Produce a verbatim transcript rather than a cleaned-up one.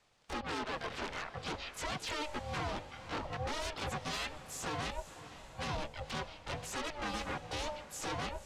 seven